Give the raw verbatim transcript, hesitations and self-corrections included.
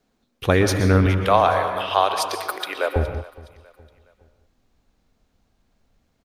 Players can only die on the hardest difficulty level.